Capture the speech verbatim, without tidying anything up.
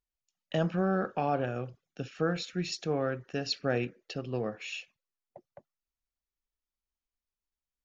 Emperor Otto the First restored this right to Lorsch.